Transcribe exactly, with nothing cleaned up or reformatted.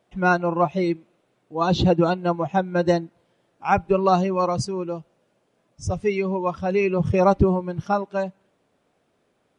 الرحمن الرحيم، وأشهد أن محمدًا عبد الله ورسوله صفيه وخليله خيرته من خلقه،